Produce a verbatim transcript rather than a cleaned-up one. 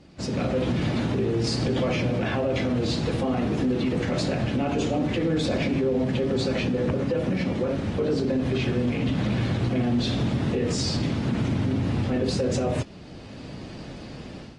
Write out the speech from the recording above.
About it is the question of how that term is defined within the Deed of Trust Act. Not just one particular section here, one particular section there, but the definition of what, what does a beneficiary mean. And it's plaintiff sets out